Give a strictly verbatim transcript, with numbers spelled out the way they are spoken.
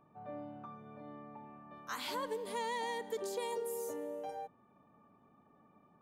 I haven't had the chance